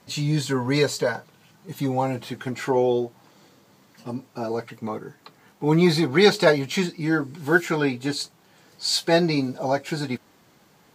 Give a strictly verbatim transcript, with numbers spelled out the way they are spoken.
You used a rheostat if you wanted to control an electric motor. But when you use a rheostat, you're, choose, you're virtually just spending electricity.